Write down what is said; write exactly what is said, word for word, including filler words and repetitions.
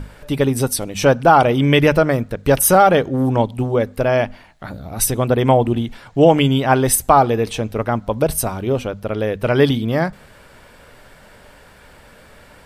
verticalizzazione, cioè dare immediatamente, piazzare uno, due, tre, a seconda dei moduli, uomini alle spalle del centrocampo avversario, cioè tra le, tra le linee,